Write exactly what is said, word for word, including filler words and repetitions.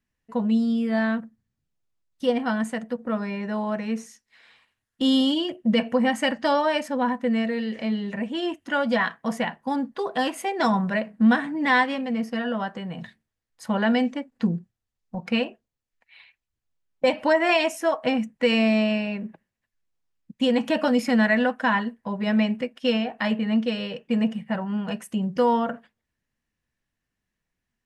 comida, quiénes van a ser tus proveedores. Y después de hacer todo eso, vas a tener el, el registro ya. O sea, con tu, ese nombre, más nadie en Venezuela lo va a tener. Solamente tú. ¿Ok? Después de eso, este, tienes que acondicionar el local. Obviamente que ahí tienen que, tiene que estar un extintor.